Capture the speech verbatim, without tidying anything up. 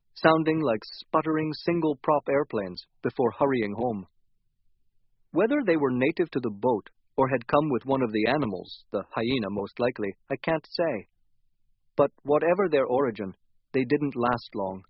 sounding like sputtering single-prop airplanes before hurrying home. Whether they were native to the boat or had come with one of the animals, the hyena most likely, I can't say. But whatever their origin, they didn't last long.